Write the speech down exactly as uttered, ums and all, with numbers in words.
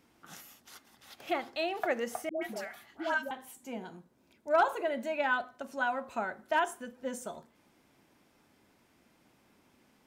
And aim for the center of that stem. We're also going to dig out the flower part. That's the thistle.